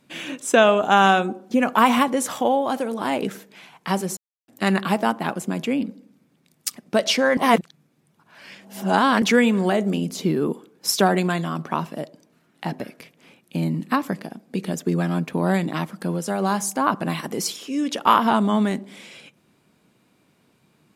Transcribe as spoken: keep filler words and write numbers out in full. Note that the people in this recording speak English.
So, um, you know, I had this whole other life as a, and I thought that was my dream. But sure, that dream led me to starting my nonprofit, Epic, in Africa, because we went on tour and Africa was our last stop. And I had this huge aha moment